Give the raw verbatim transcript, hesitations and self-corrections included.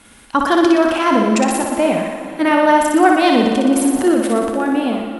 I'll come to your cabin and dress up there, and I will ask your mammy to give me some food for a poor man.